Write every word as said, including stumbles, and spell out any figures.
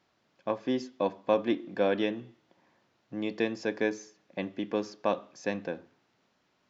Office of Public Guardian Newton Circus and People's Park Centre